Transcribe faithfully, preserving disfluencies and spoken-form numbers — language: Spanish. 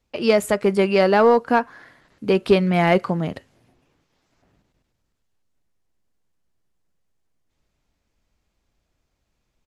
y hasta que llegué a la boca de quien me ha de comer.